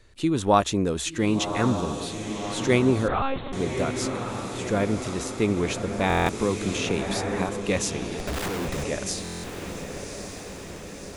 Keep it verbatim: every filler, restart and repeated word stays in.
She was watching those strange emblems, straining her eyes in the dusk, striving to distinguish the bad, broken shapes, half guessing, failing to guess.